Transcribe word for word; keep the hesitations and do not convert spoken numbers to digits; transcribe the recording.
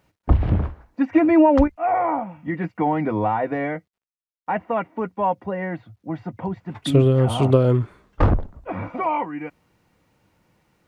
Just give me one week. Oh. You're just going to lie there? I thought football players were supposed to be tough. Sorry.